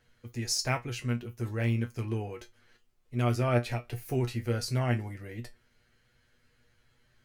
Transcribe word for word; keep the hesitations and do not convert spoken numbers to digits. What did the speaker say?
of the establishment of the reign of the Lord. In Isaiah chapter forty verse nine we read,